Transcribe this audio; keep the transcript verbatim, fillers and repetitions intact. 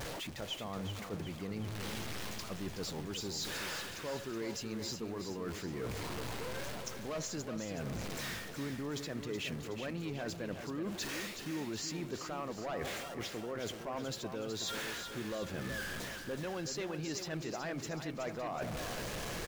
she touched on toward the beginning of the epistle, verses twelve through eighteen. This is the word of the Lord for you. Blessed is the man who endures temptation, for when he has been approved, he will receive the crown of life, which the Lord has promised to those who love him. Let no one say when he is tempted, I am tempted by God.